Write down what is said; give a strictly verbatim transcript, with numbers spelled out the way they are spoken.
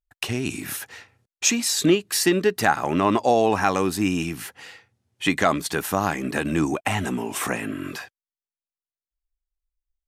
cave. She sneaks into town on All Hallows Eve. She comes to find a new animal friend.